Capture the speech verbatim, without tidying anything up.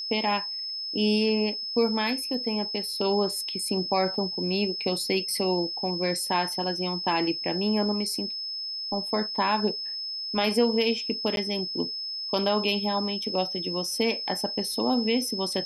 Esperar. E por mais que eu tenha pessoas que se importam comigo, que eu sei que se eu conversasse elas iam estar ali para mim, eu não me sinto confortável. Mas eu vejo que, por exemplo, quando alguém realmente gosta de você, essa pessoa vê se você